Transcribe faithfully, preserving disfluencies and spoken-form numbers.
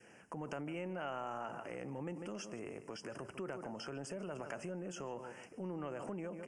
como también a, en momentos de, pues, de ruptura, como suelen ser las vacaciones o un uno de junio,